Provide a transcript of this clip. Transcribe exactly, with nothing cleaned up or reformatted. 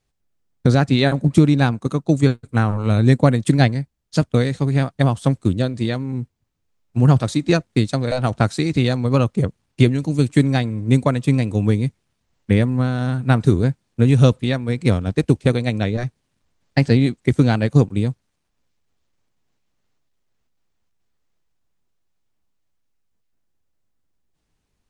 Thực ra thì em cũng chưa đi làm có các công việc nào là liên quan đến chuyên ngành ấy. Sắp tới sau khi em, em học xong cử nhân thì em muốn học thạc sĩ tiếp, thì trong thời gian học thạc sĩ thì em mới bắt đầu kiếm kiếm những công việc chuyên ngành liên quan đến chuyên ngành của mình ấy để em uh, làm thử ấy. Nếu như hợp thì em mới kiểu là tiếp tục theo cái ngành này ấy. Anh thấy cái phương án đấy có hợp lý không?